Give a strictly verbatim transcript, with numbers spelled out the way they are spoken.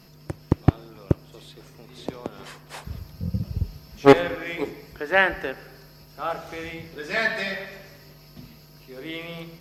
Allora, non so se funziona. Cerri. Presente. Carperi. Presente. Fiorini.